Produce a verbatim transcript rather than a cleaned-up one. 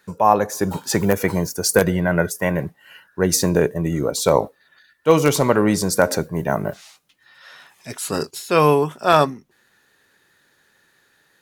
symbolic significance to studying and understanding race in the in the U S. So those are some of the reasons that took me down there. Excellent. So um,